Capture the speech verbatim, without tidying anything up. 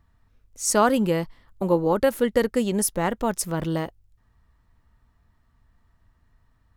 சாரிங்க, உங்க வாட்டர் ஃபில்டருக்கு இன்னும் ஸ்பேர் பார்ட்ஸ் வரல.